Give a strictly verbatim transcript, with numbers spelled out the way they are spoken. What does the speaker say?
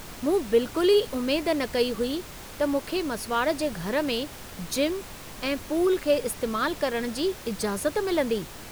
मूं बिल्कुल ई उमेद न कई हुई त मूंखे मसवाड़ जे घर में जिम ऐं पूल खे इस्तेमालु करण जी इजाज़त मिलंदी।